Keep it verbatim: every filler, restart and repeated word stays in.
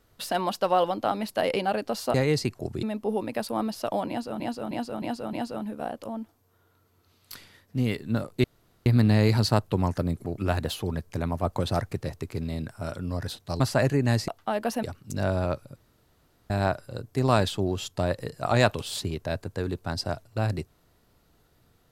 semmoista valvontaa, mistä Inari tuossa ja esikuvia puhuu, mikä Suomessa on, ja se on, ja se on, ja se on, ja se on, ja se on hyvä, että on. Niin, no ihminen ei ihan sattumalta niin kuin lähde suunnittelemaan, vaikka olisi arkkitehtikin, niin äh, nuorisotalossa erinäisiä. Aikaisemmin. Äh, tilaisuus tai ajatus siitä, että te ylipäänsä lähdit